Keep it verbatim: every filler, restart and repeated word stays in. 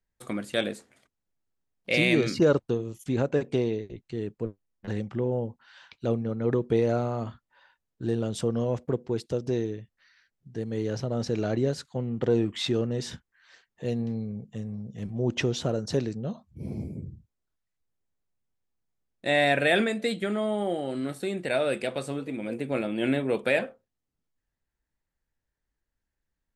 comerciales. Sí, es Em, cierto. Fíjate que, que, por ejemplo, la Unión Europea le lanzó nuevas propuestas de, de medidas arancelarias con reducciones en, en, en muchos aranceles, ¿no? eh, Realmente yo no, no estoy enterado de qué ha pasado últimamente con la Unión Europea.